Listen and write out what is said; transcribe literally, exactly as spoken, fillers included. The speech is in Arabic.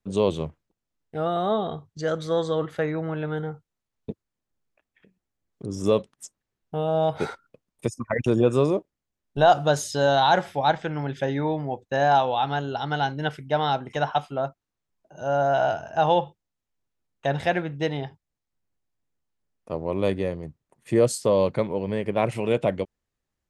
زازا. اه، زياد زازا والفيوم واللي منها. بالظبط. اه. تسمع حاجات لزياد زازا؟ لا بس آه، عارف وعارف انه من الفيوم وبتاع، وعمل عمل عندنا في الجامعة قبل كده حفلة. آه، اهو، كان خارب الدنيا. طب والله جامد. في يا اسطى كام اغنيه كده، عارف الاغنيه بتاع الجمهور؟